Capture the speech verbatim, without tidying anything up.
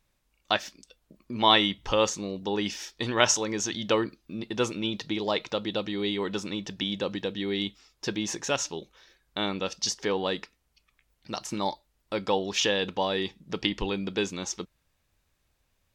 I, my personal belief in wrestling is that you don't, it doesn't need to be like W W E, or it doesn't need to be W W E to be successful. And I just feel like that's not a goal shared by the people in the business.